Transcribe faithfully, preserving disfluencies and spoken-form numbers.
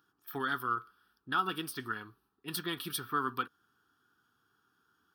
forever. Not like Instagram. Instagram keeps it forever, but